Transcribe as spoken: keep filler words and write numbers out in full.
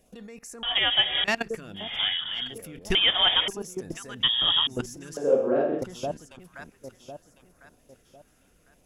to make some Manacon and the futility of resistance and helplessness of repetition.